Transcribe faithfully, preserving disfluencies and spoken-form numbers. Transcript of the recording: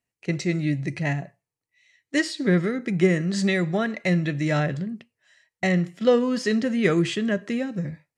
continued the cat. "This river begins near one end of the island and flows into the ocean at the other.